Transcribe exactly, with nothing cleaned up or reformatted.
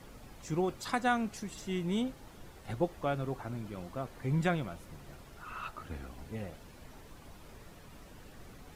주로 차장 출신이 대법관으로 가는 경우가 굉장히 많습니다. 아, 그래요? 예.